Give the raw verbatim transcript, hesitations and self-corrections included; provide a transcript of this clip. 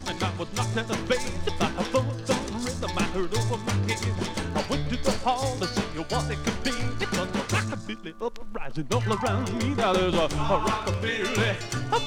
And I was knocked out of bed by a full-tone rhythm I heard over my head. I went to the hall to see what it could be. Because the rockabilly uprising all around me. Now there's a, a rockabilly